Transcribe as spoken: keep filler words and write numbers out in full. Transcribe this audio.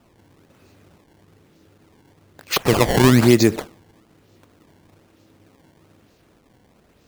Что за хрень едет?